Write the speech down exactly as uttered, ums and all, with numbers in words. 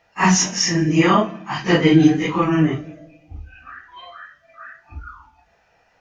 ascendió hasta teniente coronel.